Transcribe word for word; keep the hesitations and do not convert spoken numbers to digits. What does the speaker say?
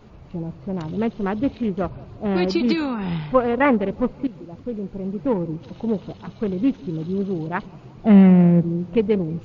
nazionale, ma insomma ha deciso eh, di po rendere possibile a quegli imprenditori o comunque a quelle vittime di usura eh, che denunciano